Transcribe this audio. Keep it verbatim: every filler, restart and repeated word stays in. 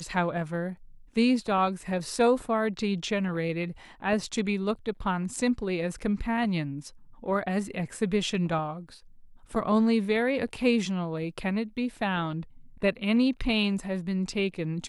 However, these dogs have so far degenerated as to be looked upon simply as companions or as exhibition dogs, for only very occasionally can it be found that any pains have been taken